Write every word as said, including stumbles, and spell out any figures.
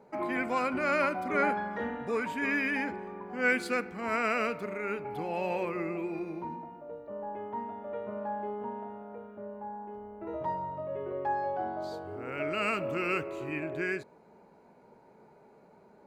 Qu'il va naître, bougie, et se perdre dans l'eau. C'est l'un d'eux qu'il désire.